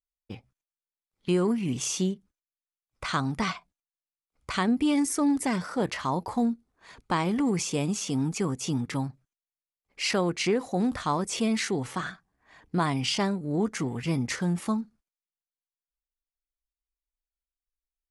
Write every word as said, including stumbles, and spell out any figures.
刘禹锡，唐代。潭边松在鹤巢空，白鹭闲行就径中。手执红桃千树发，满山无主任春风。